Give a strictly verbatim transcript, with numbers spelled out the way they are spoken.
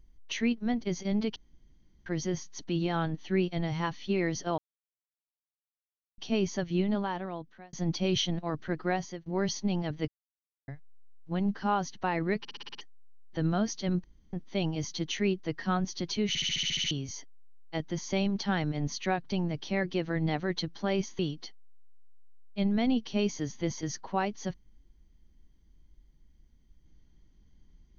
Treatment is indicated. Persists beyond three and a half years old. Case of unilateral presentation or progressive worsening of the cancer, when caused by rickets, the most important thing is to treat the constitution, at the same time instructing the caregiver never to place feet. In many cases this is quite sufficient.